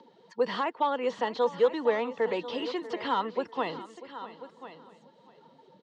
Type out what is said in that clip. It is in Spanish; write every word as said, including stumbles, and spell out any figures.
With high-quality essentials you'll be wearing for vacations to come with Quince.